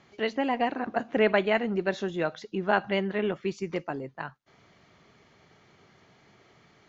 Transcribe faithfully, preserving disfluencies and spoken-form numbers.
Després de la guerra va treballar en diversos llocs i va aprendre l'ofici de paleta.